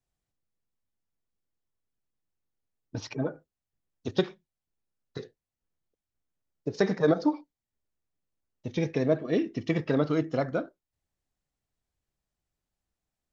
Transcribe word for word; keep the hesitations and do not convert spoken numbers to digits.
بس كلام. تفتكر تفتكر كلماته تفتكر كلماته ايه تفتكر كلماته ايه التراك ده؟